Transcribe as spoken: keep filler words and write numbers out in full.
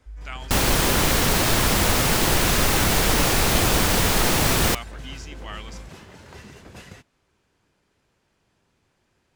down. For easy wireless